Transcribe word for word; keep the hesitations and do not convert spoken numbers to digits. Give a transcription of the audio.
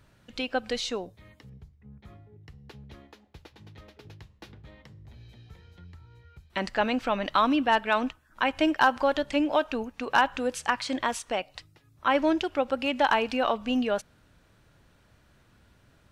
to take up the show. And coming from an army background, I think I've got a thing or two to add to its action aspect. I want to propagate the idea of being yourself.